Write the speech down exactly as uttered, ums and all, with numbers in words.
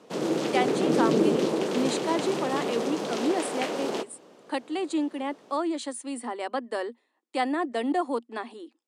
त्यांची कामगिरी निष्काळजीपणा एवढी कमी असल्याखेरीज खटले जिंकण्यात अयशस्वी झाल्याबद्दल त्यांना दंड होत नाही.